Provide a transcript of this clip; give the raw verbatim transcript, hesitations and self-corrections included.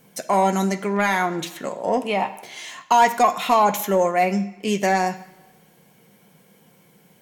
on on the ground floor. Yeah. I've got hard flooring, either